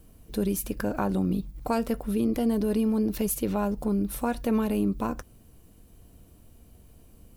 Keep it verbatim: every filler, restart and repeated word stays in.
turistică a lumii. Cu alte cuvinte, ne dorim un festival cu un foarte mare impact